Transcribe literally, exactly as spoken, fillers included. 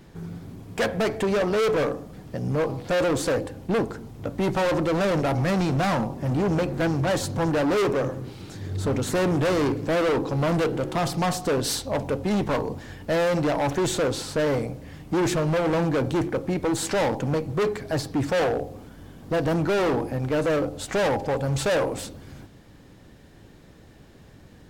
Get back to your labor. And Pharaoh said, look, the people of the land are many now, and you make them rest from their labor. So the same day, Pharaoh commanded the taskmasters of the people and their officers, saying, you shall no longer give the people straw to make brick as before. Let them go and gather straw for themselves.